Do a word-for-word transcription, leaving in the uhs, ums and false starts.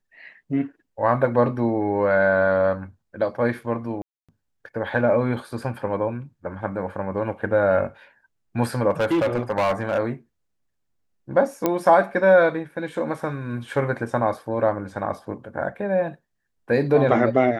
مم. وعندك برضو آه، القطايف برضو بتبقى حلوة قوي، خصوصا في رمضان لما احنا بنبقى في رمضان وكده. موسم القطايف اكيد بتاعته اه. بتبقى عظيمة قوي. بس وساعات كده بيفنشوا مثلا شوربة لسان عصفور، اعمل لسان عصفور بتاع كده يعني. انت ايه اه الدنيا لما بحبها